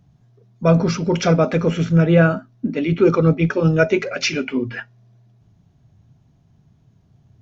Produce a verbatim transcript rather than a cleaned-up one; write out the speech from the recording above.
Banku sukurtsal bateko zuzendaria delitu ekonomikoengatik atxilotu dute.